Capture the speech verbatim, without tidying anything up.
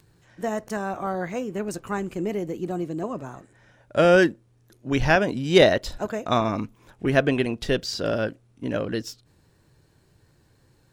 that uh, are, hey, there was a crime committed that you don't even know about? Uh, we haven't yet. Okay. Um, we have been getting tips. Uh, you know, it's